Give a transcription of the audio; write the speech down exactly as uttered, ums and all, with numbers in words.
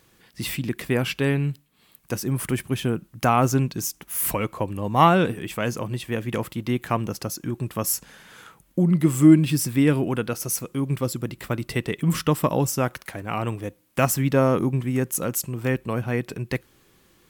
sich viele querstellen. Dass Impfdurchbrüche da sind, ist vollkommen normal. Ich weiß auch nicht, wer wieder auf die Idee kam, dass das irgendwas Ungewöhnliches wäre oder dass das irgendwas über die Qualität der Impfstoffe aussagt. Keine Ahnung, wer das wieder irgendwie jetzt als eine Weltneuheit entdeckt.